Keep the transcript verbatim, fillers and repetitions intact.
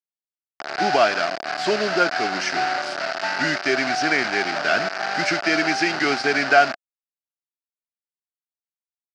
Bu bayram sonunda kavuşuyoruz. Büyüklerimizin ellerinden, küçüklerimizin gözlerinden